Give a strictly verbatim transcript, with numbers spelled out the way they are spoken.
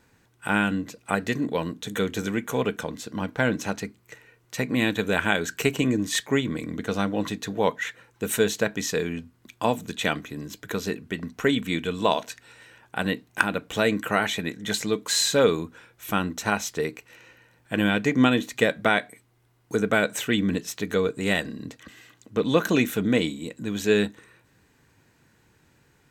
and I didn't want to go to the Recorder concert. My parents had to take me out of their house kicking and screaming because I wanted to watch the first episode of The Champions, because it had been previewed a lot and it had a plane crash and it just looked so fantastic. Anyway, I did manage to get back with about three minutes to go at the end. But luckily for me, there was a